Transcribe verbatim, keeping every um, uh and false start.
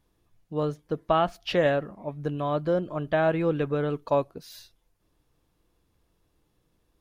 Was the past chair of the Northern Ontario Liberal caucus.